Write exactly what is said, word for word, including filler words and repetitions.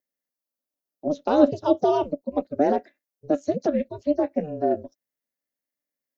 مستوى الحساب طبعا بتكون مكتوبة لك، بس انت بيكون في ايدك ال-